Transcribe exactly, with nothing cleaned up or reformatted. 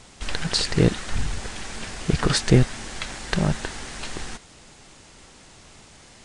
dot state equal state dot